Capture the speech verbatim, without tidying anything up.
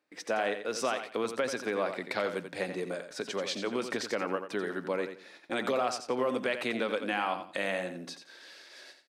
next day. It's like, it was basically like a COVID pandemic situation. It was just going to rip through everybody. And it got us, but we're on the back end of it now. And